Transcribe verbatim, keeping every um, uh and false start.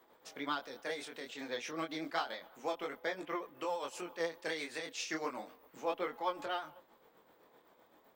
Exprimate trei sute cincizeci și unu, din care voturi pentru două sute treizeci și unu, voturi contra